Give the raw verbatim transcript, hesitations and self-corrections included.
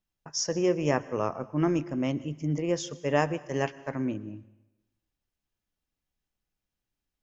Seria viable econòmicament i tindria superàvit a llarg termini.